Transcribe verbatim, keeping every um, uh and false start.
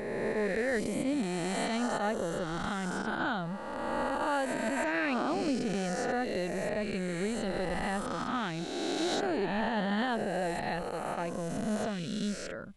only to be instructed respecting the reason for the pass of time, and another pass of cycles concerning Easter.